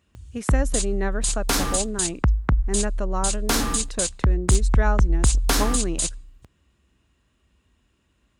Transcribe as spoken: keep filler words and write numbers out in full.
He says that he never slept the whole night, and that the laudanum he took to induce drowsiness only